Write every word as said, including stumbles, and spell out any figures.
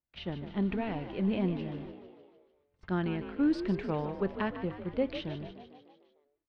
and drag in the engine. Scania Cruise Control with active prediction.